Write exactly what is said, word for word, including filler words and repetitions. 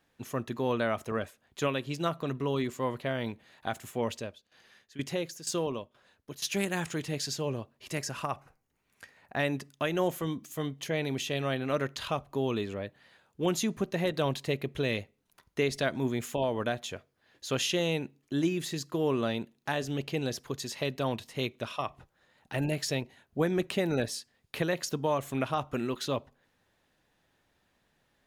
in front of goal there off the ref. Do you know, like, he's not going to blow you for overcarrying after four steps. So he takes the solo, but straight after he takes the solo, he takes a hop. And I know from, from training with Shane Ryan and other top goalies, right, once you put the head down to take a play, they start moving forward at you. So Shane leaves his goal line as McKinless puts his head down to take the hop. And next thing, when McKinless collects the ball from the hop and looks up,